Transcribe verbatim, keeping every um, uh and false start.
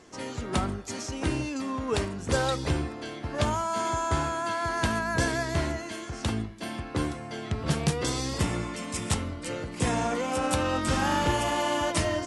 Run to see who wins the prize. The caravan is